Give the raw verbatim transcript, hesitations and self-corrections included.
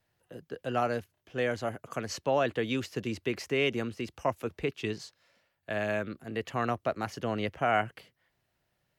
a lot of players are kind of spoiled. They're used to these big stadiums, these perfect pitches, um, and they turn up at Macedonia Park